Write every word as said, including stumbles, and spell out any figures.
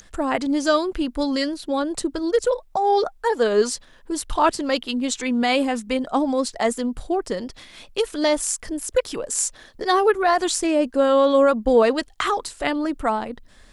Pride in his own people lends one to belittle all others whose part in making history may have been almost as important, if less conspicuous, than I would rather see a girl or a boy without family pride.